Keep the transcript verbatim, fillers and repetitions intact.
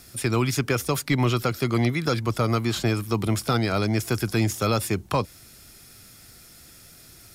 Na ulicy Piastowskiej może tak tego nie widać, bo ta nawierzchnia jest w dobrym stanie, ale niestety te instalacje pod